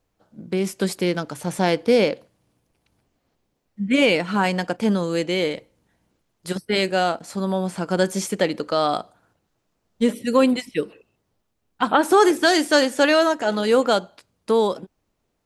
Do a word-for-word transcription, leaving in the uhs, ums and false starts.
ベースとしてなんか支えて、で、はい、なんか手の上で女性がそのまま逆立ちしてたりとか、いや、すごいんですよ。あ、あ、そうです、そうです、そうです。それはなんかあの、ヨガと、